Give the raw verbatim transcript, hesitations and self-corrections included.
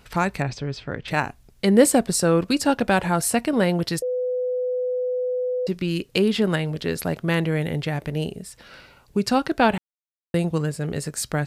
podcasters for a chat. In this episode, we talk about how second languages to be Asian languages like Mandarin and Japanese. We talk about how lingualism is expressed